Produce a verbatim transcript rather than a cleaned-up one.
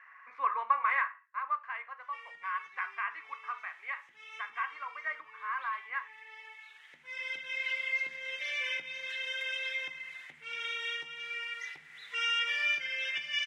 ส่วนรวมบ้างไหมอ่ะว่าใครเขาจะต้องตกงานจากการที่คุณทำแบบเนี้ยจากการที่เราไม่ได้ลูกค้ารายเนี้ย